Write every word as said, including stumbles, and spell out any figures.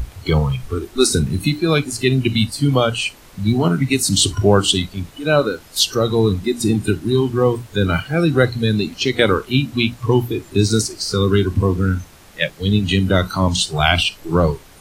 going. But listen, if you feel like it's getting to be too much, you wanted to get some support so you can get out of that struggle and get to, into real growth, then I highly recommend that you check out our eight-week ProFit Business Accelerator program at winning gym dot com slash growth.